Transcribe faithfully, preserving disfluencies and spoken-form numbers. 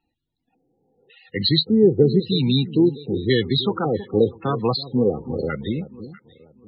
Existuje zazitý mýtus, že vysoká šlechta vlastnila hrady